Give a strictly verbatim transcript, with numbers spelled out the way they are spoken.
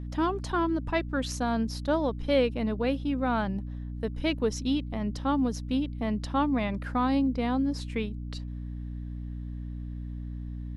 Tom Tom the piper's son stole a pig, and away he run. The pig was eat, and Tom was beat, and Tom ran crying down the street.